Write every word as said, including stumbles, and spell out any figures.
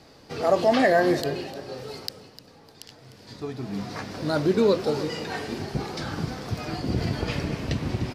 আরো কমে গেছে ছবি তুলবি না ভিডিও করতেছি